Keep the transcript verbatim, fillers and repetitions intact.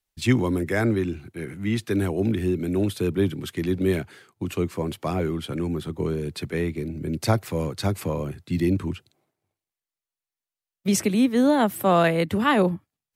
hvor man gerne vil øh, vise den her rummelighed, men nogle steder blev det måske lidt mere udtryk for en spareøvelse, og nu er man så gået øh, tilbage igen. Men tak for, tak for dit input. Vi skal lige videre, for øh, du har jo